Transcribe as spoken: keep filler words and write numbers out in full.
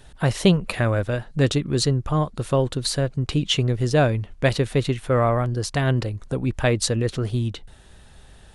I think, however, that it was in part the fault of certain teaching of his own, better fitted for our understanding, that we paid so little heed.